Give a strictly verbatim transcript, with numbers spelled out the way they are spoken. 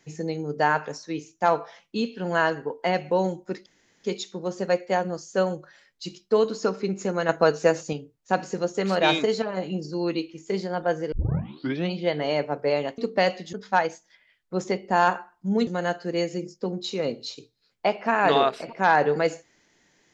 pensando em mudar para a Suíça e tal, ir para um lago é bom porque, tipo, você vai ter a noção de que todo o seu fim de semana pode ser assim. Sabe, se você morar, Sim. seja em Zurique, seja na Basileia, seja em Geneva, Berna, muito perto de tudo faz, você tá muito uma natureza estonteante. É caro, Nossa. é caro, mas